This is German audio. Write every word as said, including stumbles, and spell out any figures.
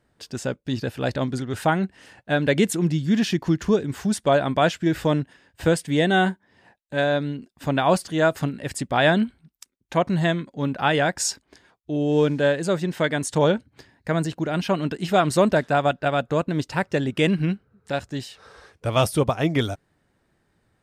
Deshalb bin ich da vielleicht auch ein bisschen befangen. Ähm, da geht es um die jüdische Kultur im Fußball am Beispiel von First Vienna, ähm, von der Austria, von F C Bayern, Tottenham und Ajax. Und äh, ist auf jeden Fall ganz toll. Kann man sich gut anschauen. Und ich war am Sonntag, da war, da war dort nämlich Tag der Legenden, dachte ich. Da warst du aber eingeladen.